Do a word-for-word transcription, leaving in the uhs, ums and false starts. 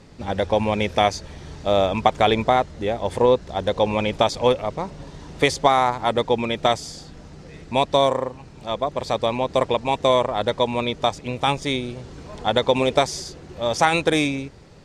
Ada komunitas empat kali empat ya, off-road, ada komunitas oh, apa Vespa, ada komunitas motor, apa persatuan motor, klub motor, ada komunitas instansi, ada komunitas uh, santri.